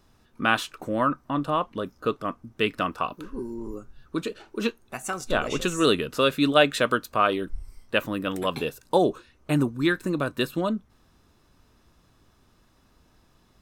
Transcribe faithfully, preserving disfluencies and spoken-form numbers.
mashed corn on top, like cooked on, baked on top. Ooh, which which is, that sounds delicious. Yeah, which is really good. So if you like shepherd's pie, you're definitely gonna love this. Oh, and the weird thing about this one,